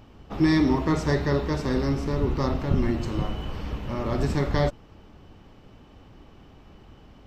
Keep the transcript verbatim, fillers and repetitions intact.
अपने मोटरसाइकिल का साइलेंसर उतार कर नहीं चला। राज्य सरकार